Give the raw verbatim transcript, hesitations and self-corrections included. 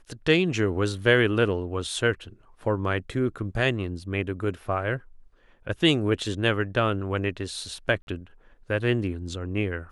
The danger was very little was certain, for my two companions made a good fire, a thing which is never done when it is suspected that Indians are near.